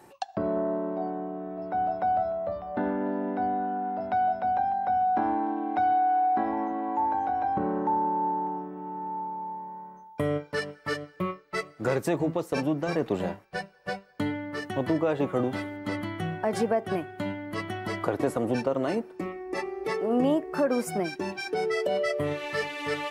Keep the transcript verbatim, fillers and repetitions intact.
घरचे खूपच समजूतदार आहे तुझ्या, मग तू का अशी खडूस? अजिबात नाही. घरचे समजूतदार नाहीत? मी खडूस नाही.